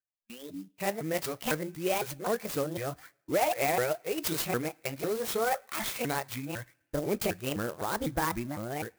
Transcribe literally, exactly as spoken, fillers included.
Metro Kevin Diaz of Arkansas, Red Arrow, H S Hermit, and Joseph Short, Astronaut Junior, the Winter Gamer, Robbie Bobby Miller,